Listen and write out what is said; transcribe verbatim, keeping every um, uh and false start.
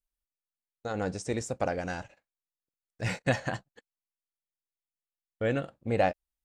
No, no, yo estoy listo para ganar. Bueno, mira.